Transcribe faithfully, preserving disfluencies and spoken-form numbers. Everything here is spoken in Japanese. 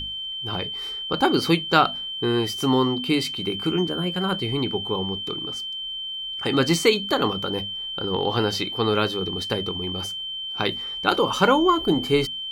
はい。まあ、多分そういった、うん、質問形式で来るんじゃないかなというふうに僕は思っております。はい。まあ、実際行ったらまたね、あの、お話、このラジオでもしたいと思います。はい。であとは、ハローワークに提出